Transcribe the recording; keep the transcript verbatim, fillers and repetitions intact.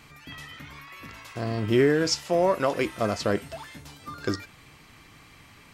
And here's four. No, wait. Oh, that's right. Because